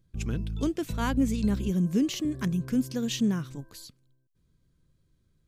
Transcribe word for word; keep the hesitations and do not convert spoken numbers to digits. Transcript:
und befragen sie nach ihren Wünschen an den künstlerischen Nachwuchs.